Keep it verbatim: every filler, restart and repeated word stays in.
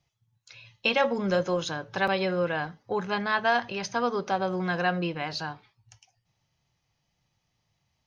Era bondadosa, treballadora, ordenada i estava dotada d'una gran vivesa.